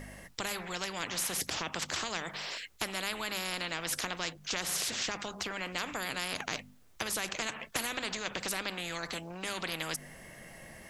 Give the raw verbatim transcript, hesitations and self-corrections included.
but I really want just this pop of color. And then I went in and I was kind of like just shuffled through in a number. And I, I, I was like, and, and I'm going to do it because I'm in New York and nobody knows